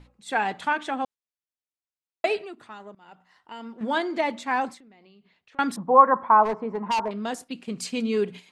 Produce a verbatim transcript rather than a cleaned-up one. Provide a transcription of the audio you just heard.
talk show host. Great new column up, um, One Dead Child Too Many, Trump's border policies and how they must be continued